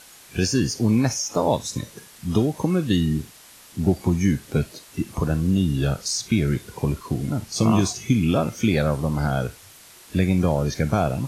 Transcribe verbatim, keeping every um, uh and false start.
Precis, och nästa avsnitt, då kommer vi gå på djupet på den nya Spirit-kollektionen som ja. just hyllar flera av de här legendariska bärarna.